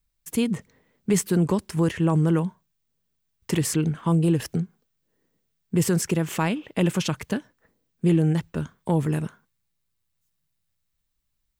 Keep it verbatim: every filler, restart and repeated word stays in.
tid visste hun godt hvor landet lå. Trusselen hang i luften. Hvis hun skrev feil eller for sakte, ville hun neppe overleve.